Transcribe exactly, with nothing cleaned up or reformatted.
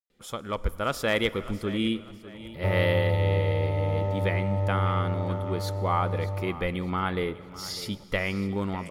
Lopez dalla serie, a quel punto lì eh, diventano due squadre che bene o male si tengono